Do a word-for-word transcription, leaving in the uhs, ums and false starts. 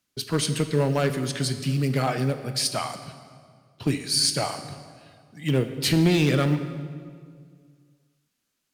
this person took their own life, it was because a demon got in it. Like, stop. Please, stop. You know, to me, and I'm